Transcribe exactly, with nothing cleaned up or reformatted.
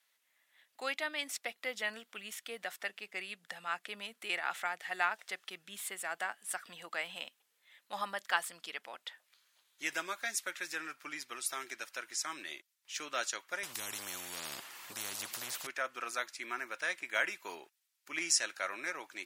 कोयटा में inspector general police के दफ्तर के करीब धमाके में तेरह अफराद हलाक जबकि बीस से ज्यादा जख्मी हो गए हैं। मोहम्मद कासिम की रिपोर्ट। ये धमाका इंस्पेक्टर जनरल पुलिस बलूचिस्तान के दफ्तर के सामने शोदा चौक पर एक गाड़ी में हुआ। डीआईजी पुलिस कोयटा अब्दुल रजाक चीमा ने बताया कि गाड़ी को पुलिस एहलकारों ने रोकने